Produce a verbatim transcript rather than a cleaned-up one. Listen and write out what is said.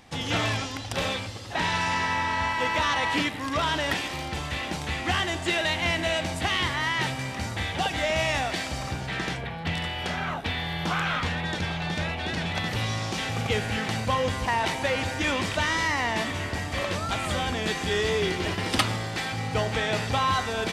You look bad. You gotta keep running, running till the end of time. Oh yeah. If you both have faith, you'll find a sunny day. Don't be bothered